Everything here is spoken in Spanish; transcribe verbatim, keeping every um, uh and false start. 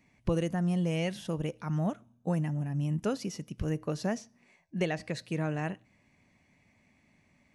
Podré también leer sobre amor o enamoramientos y ese tipo de cosas de las que os quiero hablar.